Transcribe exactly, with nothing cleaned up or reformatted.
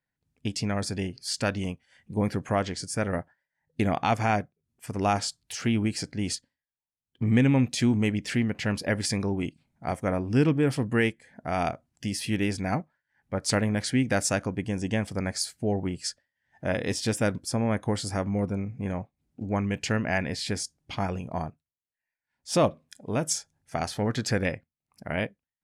eighteen hours a day, studying, going through projects, et cetera. You know, I've had for the last three weeks at least, minimum two, maybe three midterms every single week. I've got a little bit of a break uh, these few days now, but starting next week, that cycle begins again for the next four weeks. Uh, it's just that some of my courses have more than, you know, one midterm, and it's just piling on. So let's fast forward to today. All right.